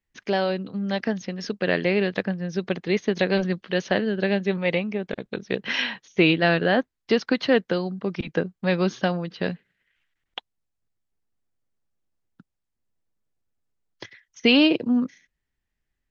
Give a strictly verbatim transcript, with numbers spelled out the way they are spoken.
mezclado en una canción es súper alegre, otra canción súper triste, otra canción pura salsa, otra canción merengue, otra canción. Sí, la verdad, yo escucho de todo un poquito, me gusta mucho. Sí, mm,